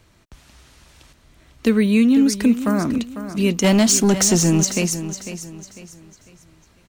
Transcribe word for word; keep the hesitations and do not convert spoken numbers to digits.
The reunion was confirmed via Dennis Lyxzen's Facebook.